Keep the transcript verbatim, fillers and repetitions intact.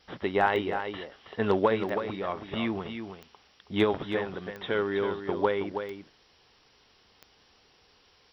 the ayat, in the way that we are viewing, you know, the materials, the way